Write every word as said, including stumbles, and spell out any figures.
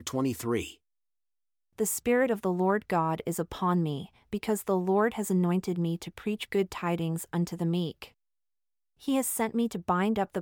twenty-three. The Spirit of the Lord God is upon me, because the Lord has anointed me to preach good tidings unto the meek. He has sent me to bind up the